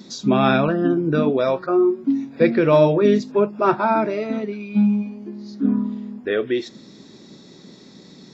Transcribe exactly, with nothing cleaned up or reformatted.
smile and a welcome, they could always put my heart at ease. They'll be